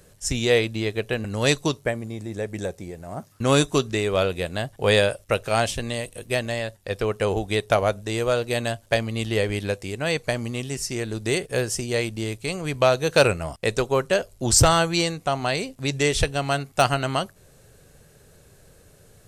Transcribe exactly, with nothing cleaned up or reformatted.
C I D එකට නොයෙකුත් පැමිණිලි ලැබිලා තියෙනවා. නොයෙකුත් දේවල් ගැන ඔය ප්‍රකාශනය ගැන එතකොට ඔහුගේ තවත් දේවල් ගැන පැමිණිලි ඇවිල්ලා තියෙනවා. ඒ පැමිණිලි සියලු දේ C I D එකෙන් විභාග කරනවා. එතකොට උසාවියෙන් තමයි විදේශ ගමන් තහනමක්